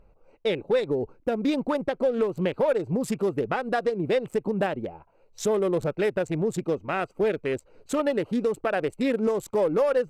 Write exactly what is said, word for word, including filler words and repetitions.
El juego también cuenta con los mejores músicos de banda de nivel secundaria. Solo los atletas y músicos más fuertes son elegidos para vestir los colores